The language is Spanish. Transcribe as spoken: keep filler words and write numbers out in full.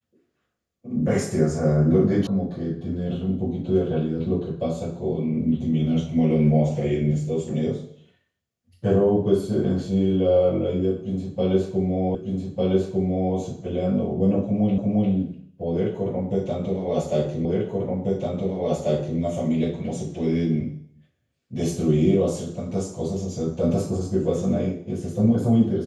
Bestia, o sea, lo- de hecho, como que tener un poquito de realidad lo que pasa con multimillonarios como Elon Musk ahí en Estados Unidos. Pero pues en sí la, la idea principal es cómo se pelean, o bueno, cómo el, cómo el poder corrompe tanto hasta que el poder corrompe tanto hasta que una familia como se pueden destruir o hacer tantas cosas, hacer tantas cosas que pasan ahí. Es- está muy, está muy interesante.